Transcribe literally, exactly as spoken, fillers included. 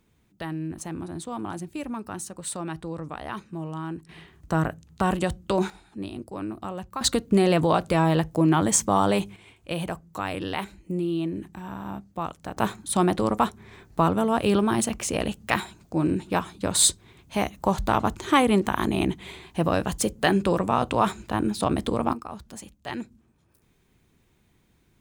semmoisen suomalaisen firman kanssa kuin Someturva ja me ollaan tar- tarjottu niin kuin alle kaksikymmentäneljävuotiaille kunnallisvaaliehdokkaille niin ää, pal- tätä Someturva-palvelua ilmaiseksi. Eli kun ja jos he kohtaavat häirintää, niin he voivat sitten turvautua tämän Someturvan kautta sitten